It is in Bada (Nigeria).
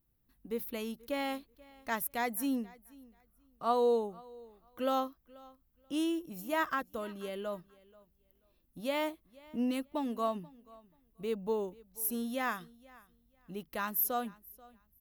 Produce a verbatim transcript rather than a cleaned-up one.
Beflɛyikɛ kaskadin ɔwɔ klɔ ivia atɔliɛ lɔ yɛ nnekpɔngɔm bebo sinya likansɔny.